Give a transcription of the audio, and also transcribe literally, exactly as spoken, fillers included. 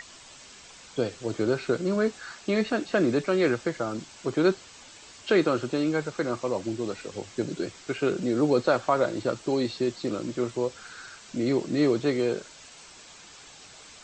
对，我觉得是因为因为像像你的专业是非常，我觉得这一段时间应该是非常好找工作的时候，对不对？就是你如果再发展一下多一些技能，就是说你有你有这个